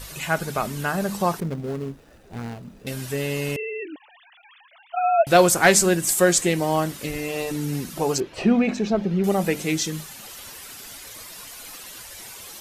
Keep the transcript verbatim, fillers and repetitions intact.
It happened about nine o'clock in the morning, um, and then that was Isolated's first game on in, what was it, two weeks or something. He went on vacation.